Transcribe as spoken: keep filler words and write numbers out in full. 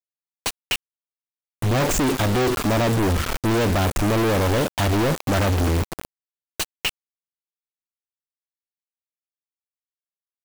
Boksi adek marabur nie bath moluorore ariyo marabur.